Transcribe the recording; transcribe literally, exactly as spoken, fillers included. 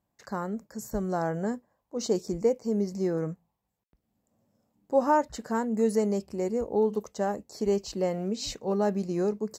çıkan kısımlarını bu şekilde temizliyorum. Buhar çıkan gözenekleri oldukça kireçlenmiş olabiliyor. Bu